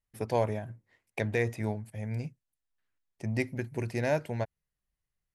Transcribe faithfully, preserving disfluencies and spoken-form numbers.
فطار يعني كبداية يوم، فاهمني؟ تديك بيت بروتينات